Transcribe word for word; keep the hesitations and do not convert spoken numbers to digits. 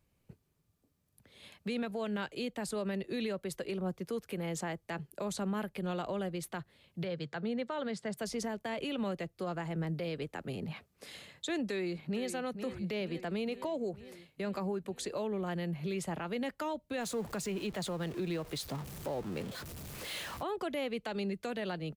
Viime vuonna Itä-Suomen yliopisto ilmoitti tutkineensa, että osa markkinoilla olevista D-vitamiinivalmisteista sisältää ilmoitettua vähemmän D-vitamiinia. Syntyi niin sanottu D-vitamiinikohu, jonka huipuksi oululainen lisäravinnekauppias uhkasi Itä-Suomen yliopistoa pommilla. Onko D-vitamiini todella niin